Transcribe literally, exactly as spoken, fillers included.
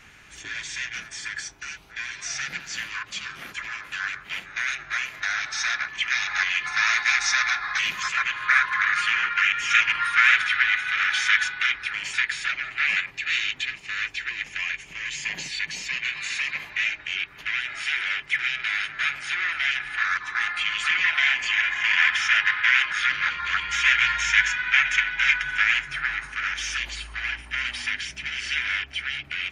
four seven six nine seven zero two three nine eight nine nine nine seven three eight five eight seven eight seven nine three zero eight seven five three four six eight three six seven nine three two four three five four six six seven seven eight eight nine zero three nine one zero nine four three two zero nine zero five seven nine zero one seven six one two eight five three four six five five six three zero three eight